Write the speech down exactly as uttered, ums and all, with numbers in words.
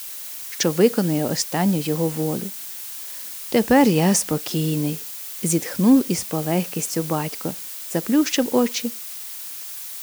що виконує останню його волю. Тепер я спокійний, зітхнув із полегкістю батько, заплющив очі.